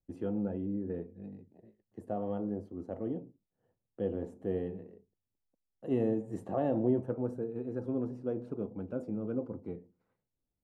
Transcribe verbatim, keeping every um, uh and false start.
condición ahí de, de- que estaba mal en su desarrollo, pero este, eh, estaba muy enfermo ese, ese asunto, no sé si lo hay visto que documental, si no, velo porque